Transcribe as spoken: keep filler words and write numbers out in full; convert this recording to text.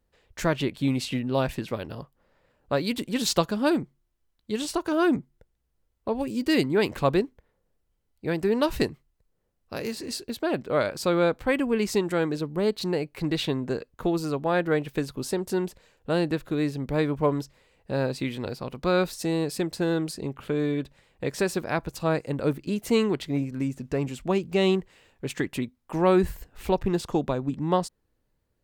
tragic uni student life is right now. Like, you, you're just stuck at home. You're just stuck at home. Like, what are you doing? You ain't clubbing. You ain't doing nothing. Like, it's, it's, it's mad. All right, so uh, Prader-Willi syndrome is a rare genetic condition that causes a wide range of physical symptoms, learning difficulties and behavioural problems. Uh, it's usually noticed after birth. Sy- symptoms include excessive appetite and overeating, which can lead to dangerous weight gain, restricted growth, floppiness caused by weak muscles,